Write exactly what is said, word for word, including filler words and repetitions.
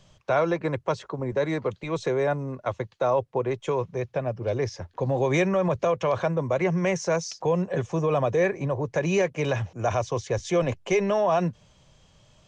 que en espacios comunitarios y deportivos se vean afectados por hechos de esta naturaleza. Como gobierno hemos estado trabajando en varias mesas con el fútbol amateur y nos gustaría que las, las asociaciones que no han